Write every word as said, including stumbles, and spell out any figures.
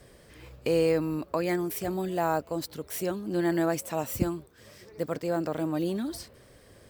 Eh, hoy anunciamos la construcción de una nueva instalación deportiva en Torremolinos,